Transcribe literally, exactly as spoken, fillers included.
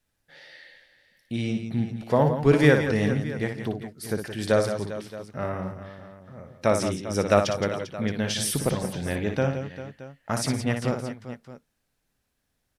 И буквално първия ден, бях толкова, след като излязах от а, тази задача, която ми отнеше супер от енергията, аз имах някаква